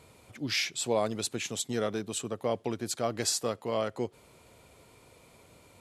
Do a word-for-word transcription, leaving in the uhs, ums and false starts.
Už svolání bezpečnostní rady, to jsou taková politická gesta, taková jako